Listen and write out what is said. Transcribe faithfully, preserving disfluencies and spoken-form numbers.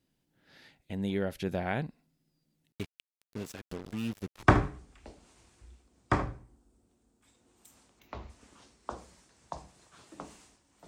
And the year after that, it was, I believe, the